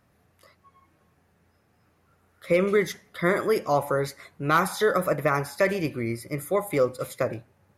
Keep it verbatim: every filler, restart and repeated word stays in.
Cambridge currently offers Master of Advanced Study degrees in four fields of study.